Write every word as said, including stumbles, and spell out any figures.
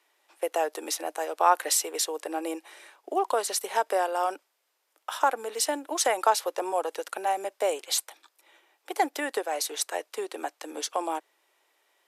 vetäytymisenä tai jopa aggressiivisuutena, niin ulkoisesti häpeällä on harmillisen usein kasvot ja muodot, jotka näemme peilistä. Miten tyytyväisyys tai tyytymättömyys omaan